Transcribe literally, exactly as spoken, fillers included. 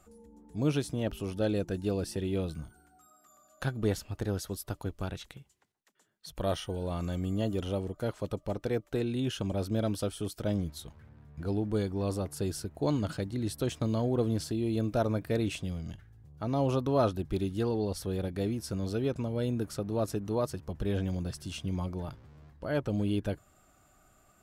Мы же с ней обсуждали это дело серьезно. «Как бы я смотрелась вот с такой парочкой?» — спрашивала она меня, держа в руках фотопортрет Телли Ишем размером со всю страницу. Голубые глаза Цейсы Кон находились точно на уровне с ее янтарно-коричневыми. Она уже дважды переделывала свои роговицы, но заветного индекса двадцать двадцать по-прежнему достичь не могла. Поэтому ей так